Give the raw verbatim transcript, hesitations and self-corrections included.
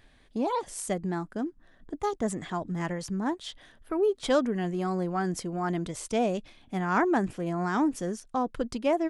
"Yes," said Malcolm, "but that doesn't help matters much, for we children are the only ones who want him to stay, and our monthly allowances, all put together,